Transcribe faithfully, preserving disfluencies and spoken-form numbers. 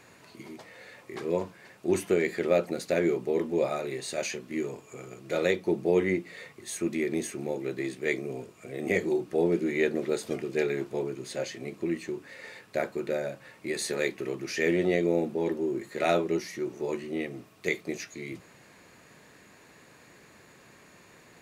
I, jo, usto je Hrvat nastavio borbu, ali je Saša bio daleko bolji, sudije nisu mogle da izbegnu njegovu pobedu i jednoglasno dodelili pobedu Saši Nikoliću, tako da je selektor oduševljen njegovom borbu i hrabrošću, vođenjem, tehnički